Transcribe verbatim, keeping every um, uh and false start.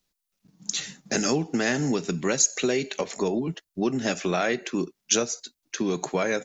An old man with a breastplate of gold wouldn't have lied to just to acquire